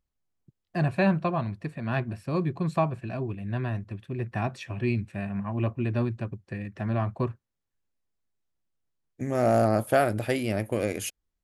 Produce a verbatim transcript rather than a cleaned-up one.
انا فاهم طبعا ومتفق معاك، بس هو بيكون صعب في الاول، انما انت بتقول انت قعدت شهرين، فمعقوله كل ده وانت كنت تعمله عن كره؟ ما فعلا ده حقيقي يعني.